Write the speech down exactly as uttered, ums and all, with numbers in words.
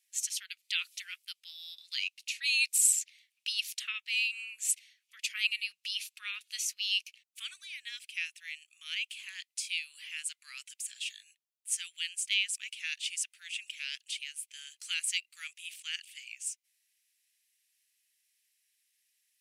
to sort of doctor up the bowl, like treats, beef toppings. We're trying a new beef broth this week. Funnily enough, Catherine, my cat, too, has a broth obsession. So Wednesday is my cat. She's a Persian cat. She has the classic grumpy flat face.